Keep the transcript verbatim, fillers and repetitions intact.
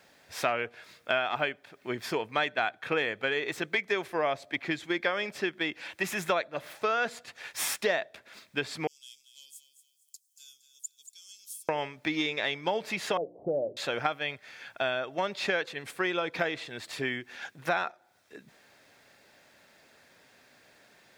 So uh, I hope we've sort of made that clear. But it's a big deal for us because we're going to be, this is like the first step this morning from being a multi-site church, so having uh, one church in three locations, to that